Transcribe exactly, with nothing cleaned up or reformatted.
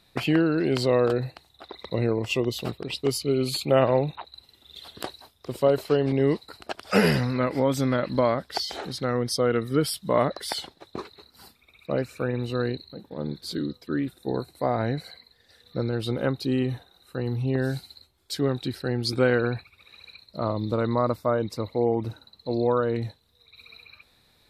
Here is our, well here, we'll show this one first. This is now the five frame nuke that was in that box is now inside of this box. Five frames, right? Like one, two, three, four, five. Then there's an empty frame here, two empty frames there um, that I modified to hold a Warray